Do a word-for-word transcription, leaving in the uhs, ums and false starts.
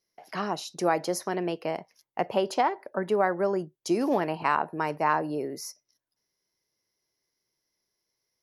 gosh, do I just want to make a, a paycheck, or do I really do want to have my values